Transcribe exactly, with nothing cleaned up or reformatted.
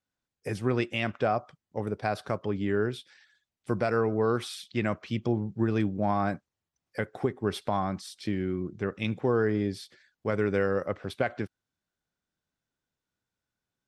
has really amped up over the past couple of years, for better or worse. You know, people really want a quick response to their inquiries, whether they're a prospective